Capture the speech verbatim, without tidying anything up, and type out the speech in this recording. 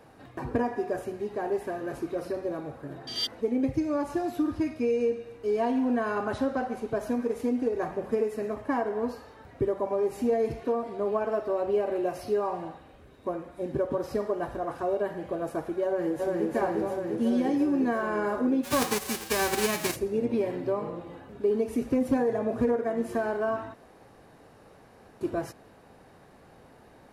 Las prácticas sindicales a la situación de la mujer. De la investigación surge que eh, hay una mayor participación creciente de las mujeres en los cargos, pero como decía, esto no guarda todavía relación con, en proporción con las trabajadoras ni con las afiliadas del sindicato. Y hay una, una hipótesis que habría que seguir viendo, la inexistencia de la mujer organizada.